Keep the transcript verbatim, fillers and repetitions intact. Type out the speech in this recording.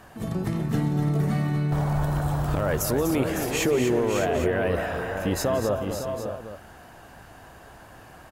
All right, so let me show you where we're at here. I, if you saw the